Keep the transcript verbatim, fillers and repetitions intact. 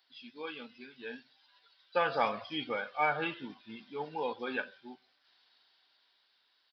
许多影评人赞赏剧本暗黑主题、幽默和演出。